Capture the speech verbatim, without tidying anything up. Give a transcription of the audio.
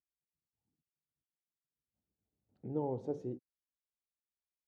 Non, ça c'est